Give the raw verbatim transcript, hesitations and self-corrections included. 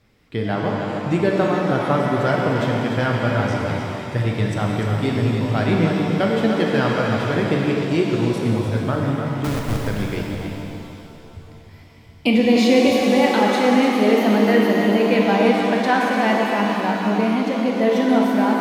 के अलावा दीगर तमाम दरख्वास्त गुजार कमीशन के क़याम पर नाज़िल हैं। तहरीक इंसाफ के वकील नईम बुखारी ने कमीशन के क़याम पर मशवरे के लिए एक रोज़ की मोहलत मांगी जो मंजूर कर ली गई है। इंडोनेशिया के सूबे आचे में ज़ेरे समंदर ज़लज़ले के बायस पचास से ज़्यादा अफराद हलाक हो गए हैं, जबकि दर्जनों अफराद